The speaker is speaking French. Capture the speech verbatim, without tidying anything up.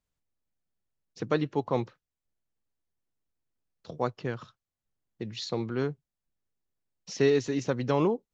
C'est pas l'hippocampe. Trois cœurs et du sang bleu. C'est, c'est, il s'habille dans l'eau?